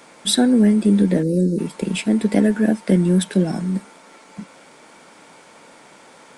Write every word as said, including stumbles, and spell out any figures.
Thomson went into the railway station to telegraph the news to London.